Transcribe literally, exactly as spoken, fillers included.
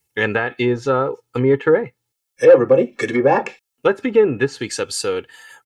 And that is uh, Amir Touré. Hey, everybody. Good to be back. Let's begin this week's episode